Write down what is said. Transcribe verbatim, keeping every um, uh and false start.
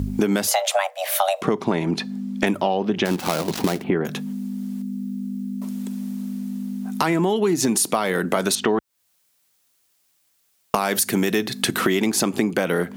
the message might be fully proclaimed, and all the Gentiles might hear it. I am always inspired by the story of lives committed to creating something better